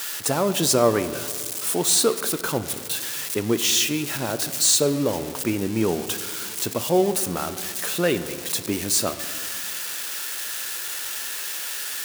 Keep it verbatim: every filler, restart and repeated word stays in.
Dowager Tsarina forsook the convent in which she had so long been immured to behold the man claiming to be her son.